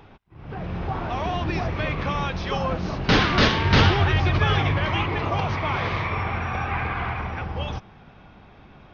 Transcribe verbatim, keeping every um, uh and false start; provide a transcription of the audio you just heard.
Are all these May cards yours? Hanging by you. Caught in the crossfire.